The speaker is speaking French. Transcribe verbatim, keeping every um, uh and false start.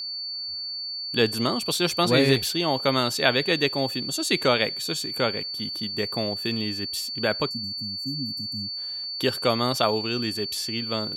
le dimanche, parce que là, je pense ouais. que les épiceries ont commencé avec le déconfinement. Ça, c'est correct. Ça, c'est correct qu'ils qui déconfinent les épiceries. Ben, pas qu'ils déconfinent, mais qu'ils recommencent à ouvrir les épiceries le,